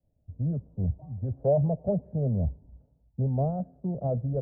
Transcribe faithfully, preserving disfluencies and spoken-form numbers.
disso de forma contínua. Em março havia